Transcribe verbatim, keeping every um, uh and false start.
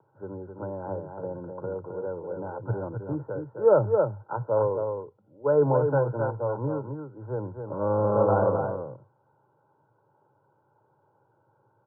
feel me, playing, I had it playing in the clubs or whatever, whatnot. I put it on the t-shirt. Yeah, yeah. I sold way more shirts than I sold music. You feel me? Uh, so like, like